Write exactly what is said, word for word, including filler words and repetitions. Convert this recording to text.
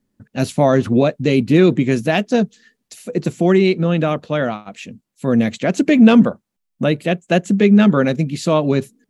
as far as what they do, because that's a it's a forty-eight million dollars player option for next year. That's a big number. Like that's that's a big number. And I think you saw it with